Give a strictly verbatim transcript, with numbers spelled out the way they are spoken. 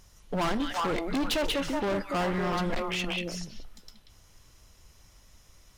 one for each of the four cardinal directions.